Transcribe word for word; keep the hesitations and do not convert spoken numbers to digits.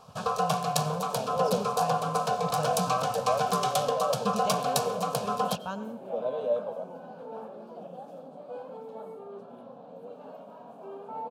Spannen.